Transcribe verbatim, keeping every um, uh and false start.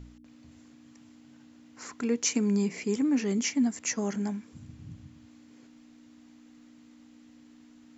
включи мне фильм женщина в черном